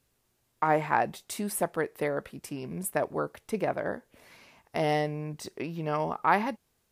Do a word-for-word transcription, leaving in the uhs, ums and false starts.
I had two separate therapy teams that worked together. And, you know, I had